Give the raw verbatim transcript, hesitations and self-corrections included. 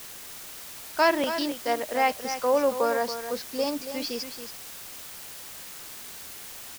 Carri Ginter rääkis ka olukorrast, kus klient küsis